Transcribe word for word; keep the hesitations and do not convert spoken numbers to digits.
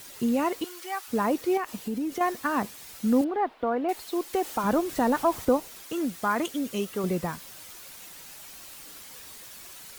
Air India flight ᱨᱮᱭᱟᱜ ᱦᱤᱨᱤᱡᱟᱱ ᱟᱨ ᱱᱳᱝᱨᱟ ᱴᱚᱭᱞᱮᱴ ᱥᱩᱨ ᱛᱮ ᱯᱟᱨᱚᱢ ᱪᱟᱞᱟᱜ ᱚᱠᱛᱚ ᱤᱧ ᱵᱟᱹᱲᱤᱡ ᱤᱧ ᱟᱹᱭᱠᱟᱹᱣ ᱞᱮᱫᱟ ᱾